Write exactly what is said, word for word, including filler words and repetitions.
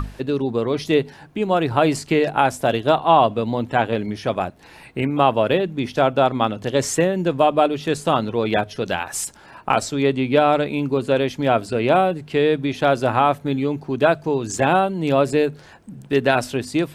رو به رشد بیماری هایی است که از طریق آب منتقل می شود. این موارد بیشتر در مناطق سند و بلوچستان رؤیت شده است. از سوی دیگر این گزارش می‌افزاید که بیش از هفت میلیون کودک و زن نیاز به دسترسی